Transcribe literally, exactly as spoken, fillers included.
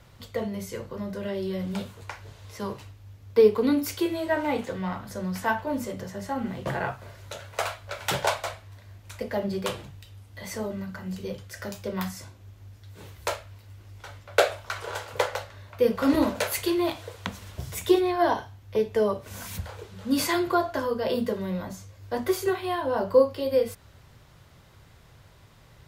来たんですよ、このドライヤーに。そうで、この付け根がないとまあそのさコンセント刺さんないからって感じで、そんな感じで使ってます。でこの付け根付け根はえっとにさんこあった方がいいと思います。私の部屋は合計です